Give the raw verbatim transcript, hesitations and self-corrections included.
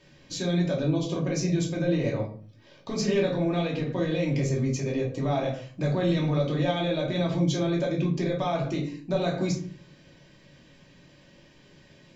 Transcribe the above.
funzionalità del nostro presidio ospedaliero. Consigliere comunale che poi elenca i servizi da riattivare, da quelli ambulatoriali alla piena funzionalità di tutti i reparti, dall'acquisto